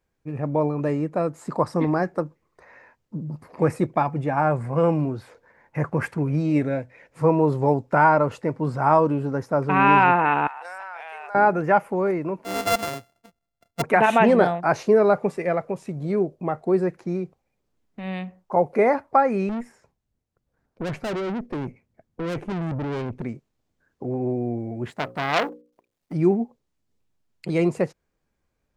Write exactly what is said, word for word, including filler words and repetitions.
Ele rebolando aí, tá se coçando mais, tá com esse papo de, ah, vamos reconstruir, né? Vamos voltar aos tempos áureos dos Estados Unidos. Ah, Nada, já foi. Não, porque a dá mais China, não. a China ela, cons- ela conseguiu uma coisa que Hum. qualquer país gostaria de ter: o equilíbrio entre o estatal e, o, e a iniciativa.